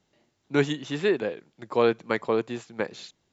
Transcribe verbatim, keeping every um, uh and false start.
no he he said that the quali~ my qualities match